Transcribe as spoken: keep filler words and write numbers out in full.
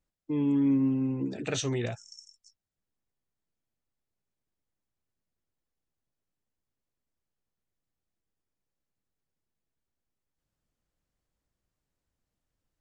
mm, resumida.